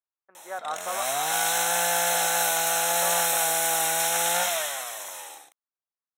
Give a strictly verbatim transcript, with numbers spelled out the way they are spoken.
Diğer arkalar